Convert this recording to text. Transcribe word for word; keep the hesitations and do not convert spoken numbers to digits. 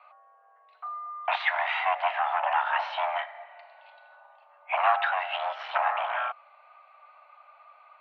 Je me fais dévorer de la racine. Une autre vie s'immobilise.